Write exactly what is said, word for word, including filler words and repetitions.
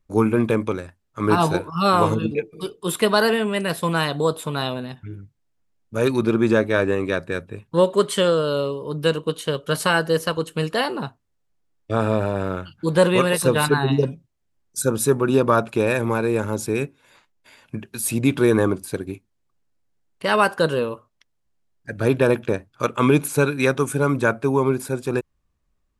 Golden temple है हाँ वो- अमृतसर, हाँ वहां भी। उ- उसके बारे में मैंने सुना है, बहुत सुना है मैंने। हम्म, भाई उधर भी जाके आ जाएंगे आते आते। वो कुछ अ, उधर कुछ प्रसाद ऐसा कुछ मिलता है ना? हाँ हाँ हाँ हाँ। उधर भी और मेरे को सबसे जाना है। बढ़िया, सबसे बढ़िया बात क्या है, हमारे यहाँ से सीधी ट्रेन है अमृतसर की। क्या बात कर रहे हो? भाई डायरेक्ट है। और अमृतसर, या तो फिर हम जाते हुए अमृतसर चले,